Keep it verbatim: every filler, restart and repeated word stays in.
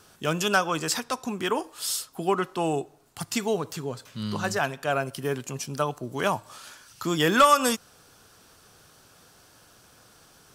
연준하고 이제 찰떡콤비로 그거를 또 버티고 버티고 음. 또 하지 않을까라는 기대를 좀 준다고 보고요. 그 옐런의